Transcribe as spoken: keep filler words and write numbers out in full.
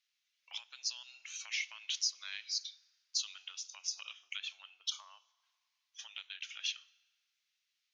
Robinson verschwand zunächst, zumindest was Veröffentlichungen betraf, von der Bildfläche.